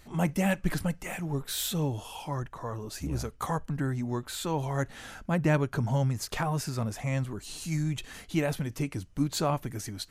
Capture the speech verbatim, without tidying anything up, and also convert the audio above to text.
My dad, because my dad worked so hard, Carlos. He yeah. was a carpenter. He worked so hard. My dad would come home. His calluses on his hands were huge. He'd ask me to take his boots off because he was